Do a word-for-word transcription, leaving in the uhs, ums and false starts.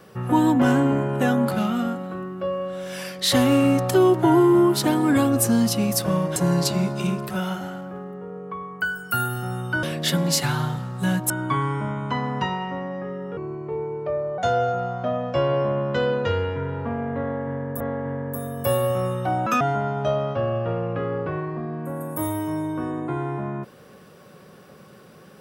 我们两个谁都不想让自己错自己一个，剩下了